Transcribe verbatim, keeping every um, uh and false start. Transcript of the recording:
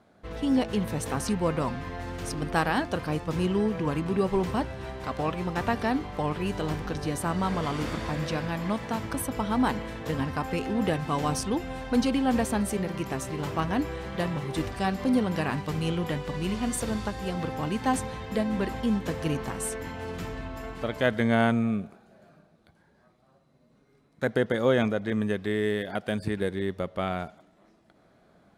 hingga investasi bodong. Sementara terkait pemilu dua ribu dua puluh empat, Kapolri mengatakan Polri telah bekerja sama melalui perpanjangan nota kesepahaman dengan K P U dan Bawaslu menjadi landasan sinergitas di lapangan dan mewujudkan penyelenggaraan pemilu dan pemilihan serentak yang berkualitas dan berintegritas. Terkait dengan T P P O yang tadi menjadi atensi dari Bapak